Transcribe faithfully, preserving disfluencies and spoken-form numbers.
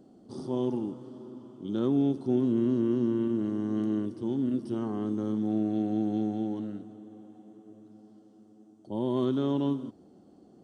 لو كنتم تعلمون. قال رب